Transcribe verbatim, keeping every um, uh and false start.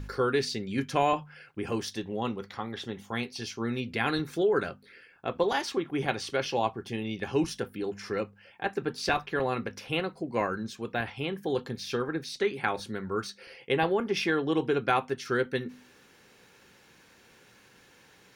Curtis in Utah. We hosted one with Congressman Francis Rooney down in Florida. Uh, but last week we had a special opportunity to host a field trip at the South Carolina Botanical Gardens with a handful of conservative State House members, and I wanted to share a little bit about the trip and